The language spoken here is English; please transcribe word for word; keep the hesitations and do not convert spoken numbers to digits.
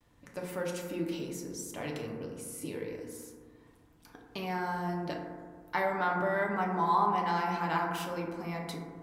the first few cases started getting really serious. And I remember my mom and I had actually planned to